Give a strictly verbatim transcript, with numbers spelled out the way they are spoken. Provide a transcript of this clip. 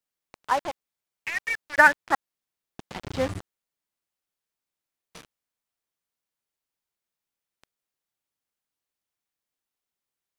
I can every product just